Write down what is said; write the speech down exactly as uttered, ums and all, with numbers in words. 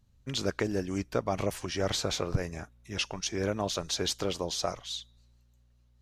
Els supervivents d'aquella lluita van refugiar-se a Sardenya i es consideren els ancestres dels sards.